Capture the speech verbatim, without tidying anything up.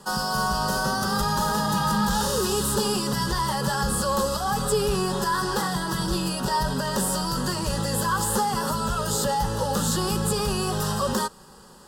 Міцні тенета золоті, та не мені тебе судити за все хороше у житті. Одна